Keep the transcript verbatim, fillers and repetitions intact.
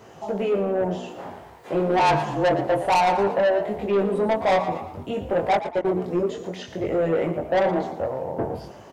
Pedimos, em meados do ano passado, que queríamos uma cópia. E, por acaso, até não pedimos por escrever, em papel, mas